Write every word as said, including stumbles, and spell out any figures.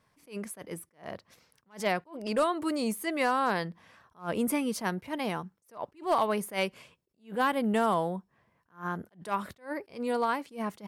thinks that is good. 맞아요. 꼭 이런 분이 있으면 어, 인생이 참 편해요. So people always say, you gotta know um, a doctor in your life. You have to